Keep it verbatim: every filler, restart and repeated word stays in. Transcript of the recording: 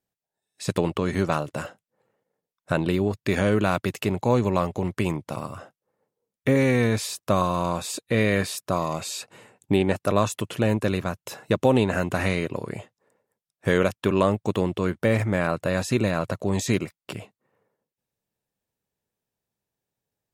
Se tuntui hyvältä. Hän liuutti höylää pitkin koivulankun pintaa. Ees taas, ees taas, niin että lastut lentelivät ja ponin häntä heilui. Höylätty lankku tuntui pehmeältä ja sileältä kuin silkki.